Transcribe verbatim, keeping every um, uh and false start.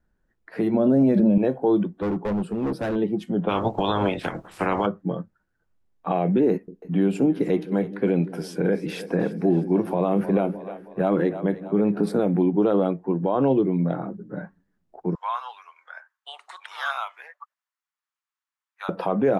Kıymanın yerine ne koydukları konusunda seninle hiç mutabık olamayacağım. Kusura bakma. Abi diyorsun ki ekmek kırıntısı işte bulgur falan filan. Ya ekmek kırıntısına bulgura ben kurban olurum be abi be. Kurban olurum be. Niye abi? Ya tabii